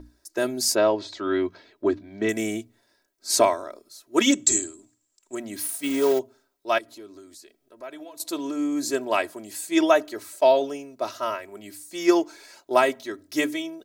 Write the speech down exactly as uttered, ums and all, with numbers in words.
themselves through with many sorrows. What do you do when you feel like you're losing? Nobody wants to lose in life. When you feel like you're falling behind, when you feel like you're giving